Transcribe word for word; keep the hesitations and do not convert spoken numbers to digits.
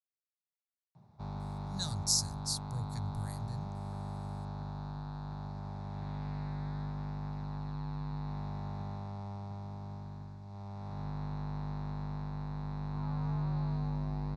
Nonsense, Broken Brandon.